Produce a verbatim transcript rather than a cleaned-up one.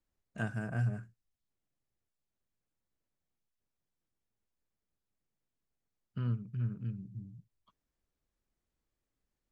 อ่าฮะอ่าฮะอืมอืมอืมอืม